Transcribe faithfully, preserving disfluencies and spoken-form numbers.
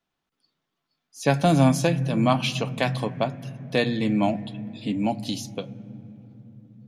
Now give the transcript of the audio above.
Certains insectes marchent sur quatre pattes tels les mantes, les mantispes.